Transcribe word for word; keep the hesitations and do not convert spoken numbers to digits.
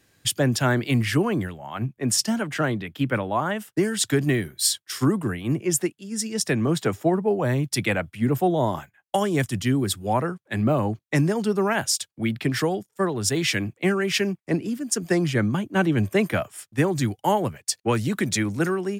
Spend time enjoying your lawn instead of trying to keep it alive? There's good news. TruGreen is the easiest and most affordable way to get a beautiful lawn. All you have to do is water and mow, and they'll do the rest. Weed control, fertilization, aeration, and even some things you might not even think of. They'll do all of it, while you can do literally